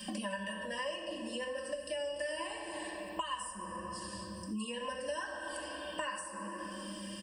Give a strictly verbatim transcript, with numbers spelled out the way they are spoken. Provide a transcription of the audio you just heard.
ध्यान रखना है कि नियर मतलब क्या होता है, पास में। नियर मतलब पास में।